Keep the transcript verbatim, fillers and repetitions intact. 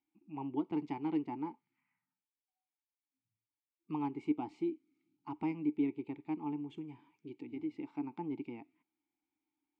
membuat rencana-rencana mengantisipasi apa yang dipikirkan oleh musuhnya gitu. Jadi seakan-akan jadi kayak